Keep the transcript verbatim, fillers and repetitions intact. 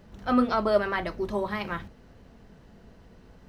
เออมึงเอาเบอร์มันมาเดี๋ยวกูโทรให้มา